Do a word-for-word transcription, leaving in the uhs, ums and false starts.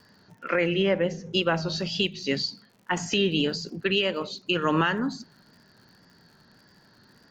Relieves y vasos egipcios, asirios, griegos y romanos